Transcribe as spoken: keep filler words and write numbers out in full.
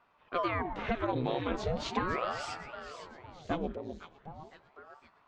There are pivotal moments in stories that will